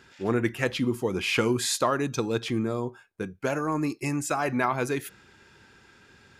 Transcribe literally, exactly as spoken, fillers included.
Wanted to catch you before the show started to let you know that Better on the Inside now has a